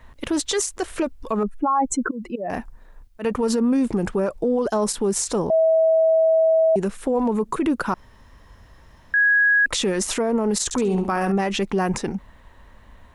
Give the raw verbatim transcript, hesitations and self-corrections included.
It was just the flip of a fly-tickled ear, but it was a movement where all else was still. The form of a kuduka. Pictures thrown on a screen by a magic lantern.